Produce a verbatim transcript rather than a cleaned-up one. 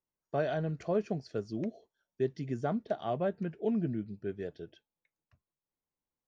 Bei einem Täuschungsversuch wird die gesamte Arbeit mit ungenügend bewertet.